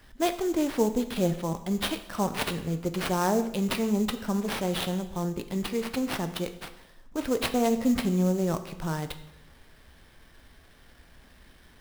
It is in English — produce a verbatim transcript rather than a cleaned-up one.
Let them therefore be careful and check constantly the desire of entering into conversation upon the interesting subjects with which they are continually occupied.